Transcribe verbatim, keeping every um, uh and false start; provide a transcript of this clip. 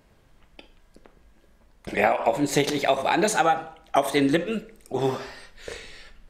Ja, offensichtlich auch woanders, aber auf den Lippen, uh,